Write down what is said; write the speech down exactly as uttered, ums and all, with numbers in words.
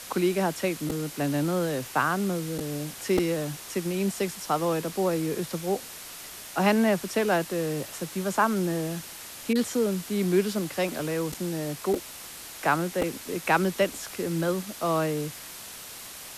kollega har talt med blandt andet øh, faren med, øh, til, øh, til den ene seksogtredive-årige, der bor i Østerbro. Og han øh, fortæller, at øh, altså, de var sammen øh, hele tiden. De mødtes omkring at lave sådan øh, god gammeldag, øh, gammel dansk mad. Og, øh,